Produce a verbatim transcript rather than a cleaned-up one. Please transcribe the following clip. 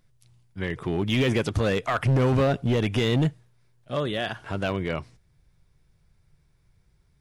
Very cool. You guys got to play Ark Nova yet again. Oh, yeah. How'd that one go?